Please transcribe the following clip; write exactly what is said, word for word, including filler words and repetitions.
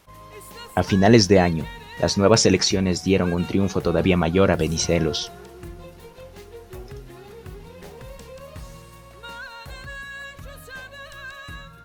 A finales de año, las nuevas elecciones dieron un triunfo todavía mayor a Venizelos.